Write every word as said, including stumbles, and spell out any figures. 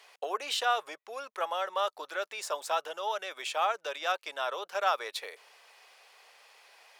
ઓડિશા વિપુલ પ્રમાણમાં કુદરતી સંસાધનો અને વિશાળ દરિયા કિનારો ધરાવે છે.